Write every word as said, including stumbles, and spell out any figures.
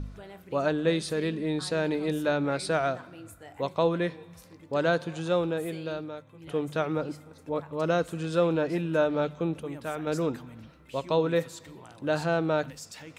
وأن ليس للإنسان إلا ما سعى، وقوله ولا تجزون إلا ما كنتم تعمل ولا تجزون إلا ما كنتم تعملون، وقوله لها ما